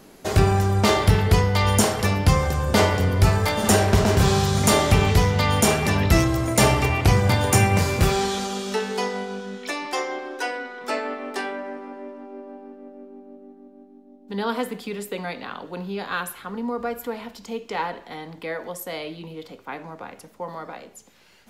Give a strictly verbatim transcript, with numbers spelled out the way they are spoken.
Manila has the cutest thing right now. When he asks, how many more bites do I have to take, Dad? And Garrett will say, you need to take five more bites or four more bites.